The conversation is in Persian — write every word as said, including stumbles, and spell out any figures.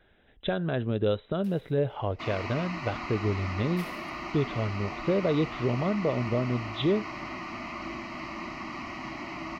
چند مجموعه داستان مثل ها کردن، وقت گل نی، دو تا نقطه و یک رمان با عنوان ج